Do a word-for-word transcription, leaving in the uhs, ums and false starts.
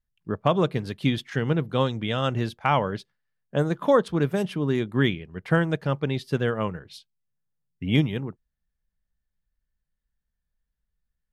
Republicans accused Truman of going beyond his powers, and the courts would eventually agree and return the companies to their owners. The Union would